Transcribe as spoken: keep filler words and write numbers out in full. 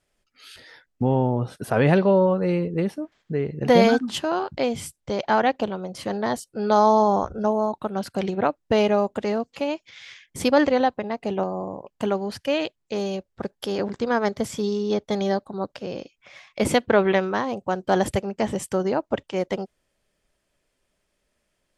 ¿Vos sabés algo de, de eso? ¿De- del De tema? hecho, este, ahora que lo mencionas, no, no conozco el libro, pero creo que sí valdría la pena que lo, que lo busque, eh, porque últimamente sí he tenido como que ese problema en cuanto a las técnicas de estudio, porque tengo